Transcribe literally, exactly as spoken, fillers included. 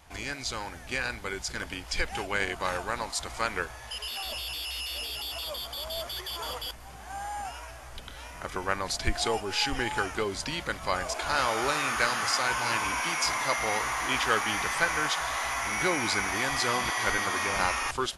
in the end zone again, but it's going to be tipped away by a Reynolds defender. After Reynolds takes over, Shoemaker goes deep and finds Kyle Lane down the sideline. He beats a couple H R V defenders and goes into the end zone to cut into the gap. First